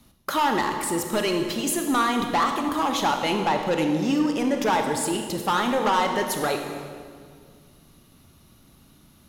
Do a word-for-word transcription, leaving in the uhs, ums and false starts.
CarMax is putting peace of mind back in car shopping by putting you in the driver's seat to find a ride that's right.